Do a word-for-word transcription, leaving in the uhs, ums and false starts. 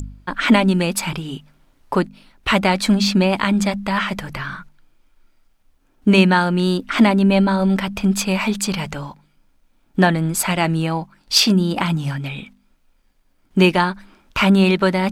하나님의 자리 곧 바다 중심에 앉았다 하도다. 내 마음이 하나님의 마음 같은 채 할지라도 너는 사람이요 신이 아니오늘 내가 다니엘보다